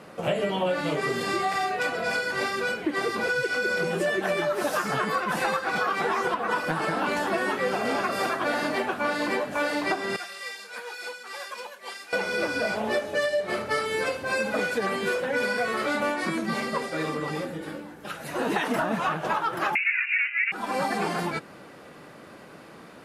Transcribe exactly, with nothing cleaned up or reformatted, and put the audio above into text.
Helemaal uitnodigd. Spelen we nog niet?